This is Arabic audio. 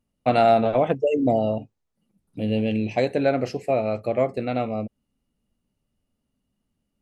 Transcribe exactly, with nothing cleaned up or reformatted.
انا انا واحد زي ما من من الحاجات اللي انا بشوفها، قررت ان انا ما